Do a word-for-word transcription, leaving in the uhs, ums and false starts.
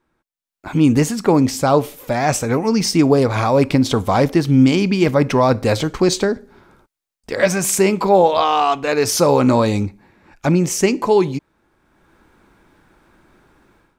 I mean, this is going south fast. I don't really see a way of how I can survive this. Maybe if I draw a Desert Twister. There's a sinkhole. Oh, that is so annoying. I mean, sinkhole...